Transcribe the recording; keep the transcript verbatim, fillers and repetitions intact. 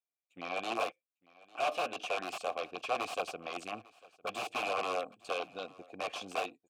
community. Like outside the charity stuff, like the charity stuff's amazing, but just being able to, to the, the connections that